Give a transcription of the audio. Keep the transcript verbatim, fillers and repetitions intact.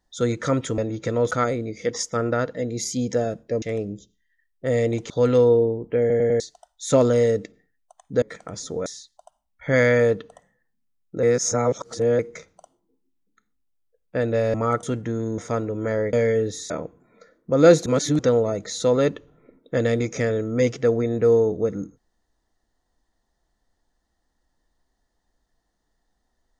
So you come to and you can also and you hit standard and you see that the change, and you can follow the solid the as well. Heard this and then mark to do alphanumeric. But let's do something like solid, and then you can make the window with